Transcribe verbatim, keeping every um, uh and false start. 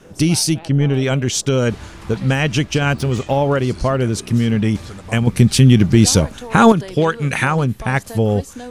D C community understood that Magic Johnson was already a part of this community and will continue to be so. How important, how impactful